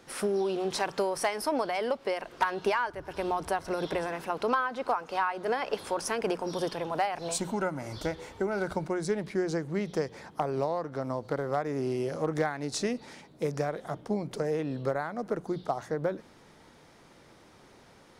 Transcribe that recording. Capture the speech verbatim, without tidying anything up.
fu in un certo senso un modello per tanti altri, perché Mozart lo riprese nel Flauto Magico, anche Haydn e forse anche dei compositori moderni. Sicuramente, è una delle composizioni più eseguite all'organo per vari organici ed appunto è il brano per cui Pachelbel